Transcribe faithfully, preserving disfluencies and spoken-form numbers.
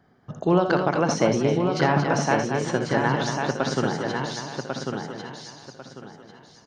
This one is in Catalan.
Calcula que per la sèrie ja han passat centenars de personatges.